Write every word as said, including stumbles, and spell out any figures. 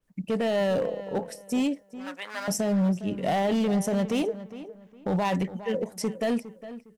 كده أختي ما بيننا مثلا يجي أقل من سنتين، وبعد كده أختي التالتة